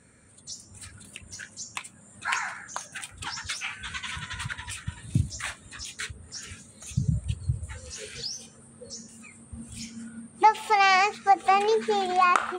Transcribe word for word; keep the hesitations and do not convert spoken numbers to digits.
तो फ्रेंड्स पता नहीं चिड़िया